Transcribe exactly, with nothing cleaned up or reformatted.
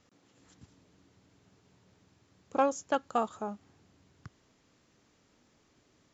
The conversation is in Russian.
просто каха